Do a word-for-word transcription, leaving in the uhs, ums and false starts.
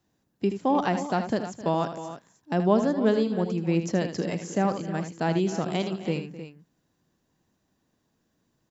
Before I started sports, I wasn't really motivated to excel in my studies or anything.